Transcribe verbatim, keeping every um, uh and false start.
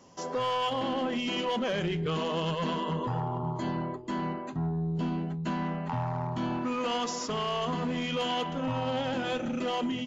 Stai u Amerika, lasciami la terra mia.